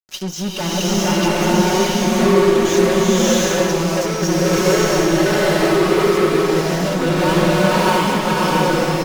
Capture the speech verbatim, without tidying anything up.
Physique